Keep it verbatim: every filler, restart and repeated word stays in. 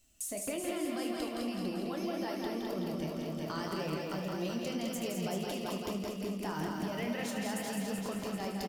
Second hand bike ತಗೊಂಡಿದ್ದು ಒಳ್ಳೆದಾಯ್ತು ಅಂದ್ಕೊಂಡಿದ್ದೆ. ಆದರೆ ಅದು ಮೇಂಟೆನೆನ್ಸ್ಗೆ ಬೈಕ್ ಕೊಟ್ಟಿದ್ದಕ್ಕಿಂತ ಎರಡರಷ್ಟು ಜಾಸ್ತಿ ದುಡ್ಡು ಕೊಟ್ಟಿದ್ದಾಯ್ತು.